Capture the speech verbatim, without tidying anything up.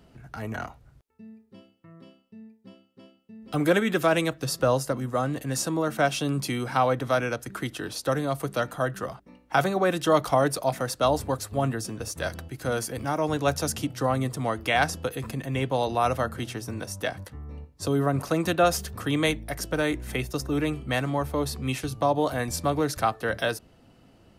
I know. I'm going to be dividing up the spells that we run in a similar fashion to how I divided up the creatures, starting off with our card draw. Having a way to draw cards off our spells works wonders in this deck, because it not only lets us keep drawing into more gas, but it can enable a lot of our creatures in this deck. So we run Cling to Dust, Cremate, Expedite, Faithless Looting, Manamorphose, Mishra's Bauble, and Smuggler's Copter as